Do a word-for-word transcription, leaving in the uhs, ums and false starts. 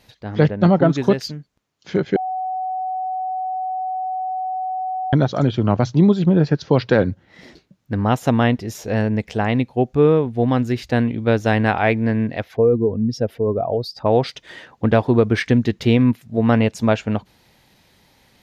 Da haben Vielleicht wir dann nochmal ganz gesessen. kurz für, für Ich kenne das auch nicht genau. Was, wie muss ich mir das jetzt vorstellen? Eine Mastermind ist äh, eine kleine Gruppe, wo man sich dann über seine eigenen Erfolge und Misserfolge austauscht und auch über bestimmte Themen, wo man jetzt zum Beispiel noch